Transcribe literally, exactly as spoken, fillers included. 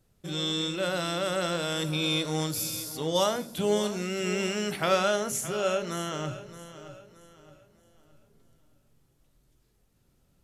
الله أسوة حسنة